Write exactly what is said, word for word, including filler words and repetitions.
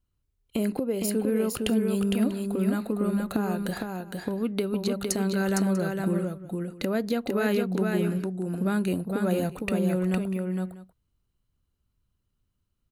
Enkuba esuubirwa okutonnya ennyo ku lunaku lw'omukaaga. Obudde bujja kutangaalamu lwaggulu. Tewajja kubaayo bbugumu kubanga enkuba yakutonnya olunaku.